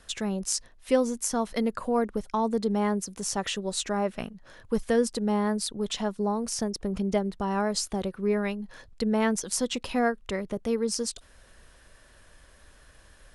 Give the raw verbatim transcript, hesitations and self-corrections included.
constraints feels itself in accord with all the demands of the sexual striving, with those demands which have long since been condemned by our aesthetic rearing, demands of such a character that they resist